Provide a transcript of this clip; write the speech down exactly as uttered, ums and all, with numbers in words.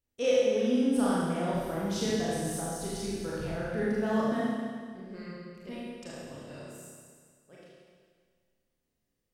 It leans on male friendship as a substitute for character development. Mhm. I It think. definitely does. Like